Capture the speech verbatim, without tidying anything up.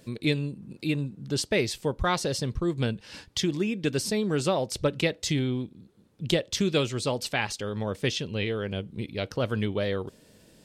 in in the space for process improvement to lead to the same results, but get to get to those results faster or more efficiently or in a, a clever new way? Or